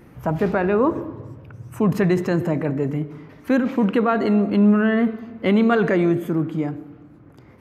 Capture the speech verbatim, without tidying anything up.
सबसे पहले वो फुट से डिस्टेंस तय करते थे, फिर फुट के बाद इन इन्होंने एनिमल का यूज शुरू किया।